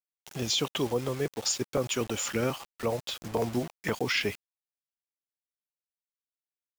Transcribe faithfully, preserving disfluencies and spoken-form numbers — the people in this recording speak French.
Il est surtout renommé pour ses peintures de fleurs, plantes, bambous et rochers.